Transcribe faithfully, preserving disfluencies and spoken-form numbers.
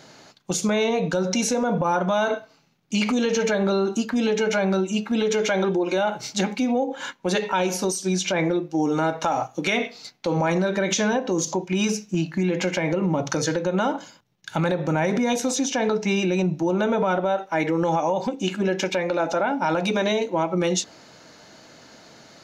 उसमें गलती से मैं बार बार equilateral triangle equilateral triangle equilateral triangle बोल गया, जबकि वो मुझे आइसोसेलेस ट्रायंगल बोलना था। ओके, तो माइनर करेक्शन है, तो उसको प्लीज इक्विलेटरल ट्रायंगल मत कंसिडर करना। अब मैंने बनाई भी आइसोसेलेस ट्रायंगल थी, लेकिन बोलने में बार बार I don't know how equilateral triangle आता रहा। हालांकि मैंने वहां पे मेंशन